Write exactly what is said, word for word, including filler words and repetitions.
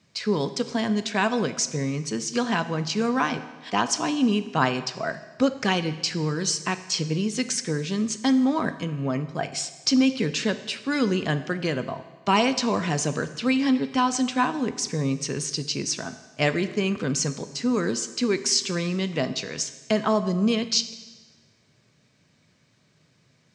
tool to plan the travel experiences you'll have once you arrive. That's why you need Viator. Book guided tours, activities, excursions, and more in one place to make your trip truly unforgettable. Viator has over three hundred thousand travel experiences to choose from. Everything from simple tours to extreme adventures and all the niche